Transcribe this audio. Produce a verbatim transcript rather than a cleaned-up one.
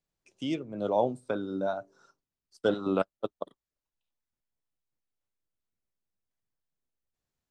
كتير من العنف في ال في ال